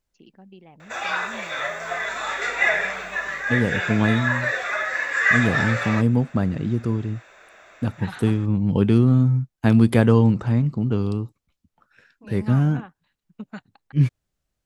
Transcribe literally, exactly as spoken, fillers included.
Chị có đi làm lúc đó nhiều không? Nếu vậy không ấy Nếu vậy không ấy mốt bà nhảy với tôi đi. Đặt mục tiêu mỗi đứa hai mươi k đô một tháng cũng được. Nghe thiệt ngon á.